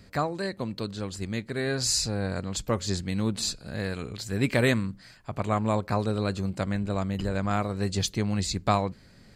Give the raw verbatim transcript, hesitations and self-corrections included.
Calde, com tots els dimecres, en els pròxims minuts els dedicarem a parlar amb l'alcalde de l'Ajuntament de l'Ametlla de Mar de gestió municipal.